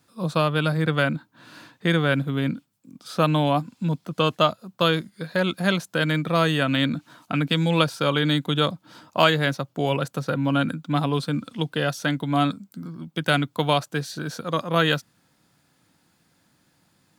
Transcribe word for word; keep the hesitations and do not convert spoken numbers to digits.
osaa vielä hirveän, hirveän hyvin sanoa, mutta tota, toi Hel- Hellstenin Raija, niin ainakin mulle se oli niin kuin jo aiheensa puolesta semmoinen, että mä halusin lukea sen, kun mä oon pitänyt kovasti siis Raijasta